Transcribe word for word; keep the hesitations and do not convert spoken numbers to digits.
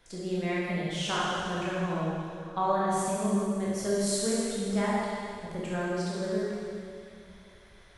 to the American and shot the plunger home, all in a single movement so swift and deft that the drug was delivered